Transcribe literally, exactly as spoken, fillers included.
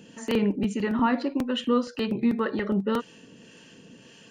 sehen, wie Sie den heutigen Beschluss gegenüber Ihren Bürgern